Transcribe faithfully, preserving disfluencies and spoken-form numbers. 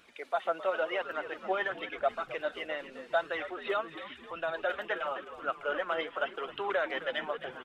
que pasan todos los días en las escuelas y que capaz que no tienen tanta difusión, fundamentalmente los, los problemas de infraestructura que tenemos en